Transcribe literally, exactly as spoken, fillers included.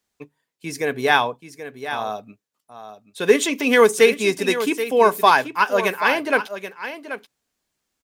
he's going to be out. He's going to be out. Um, um, so the interesting thing here with safety is, do they keep four or five? I, again, I ended up, again, I ended up.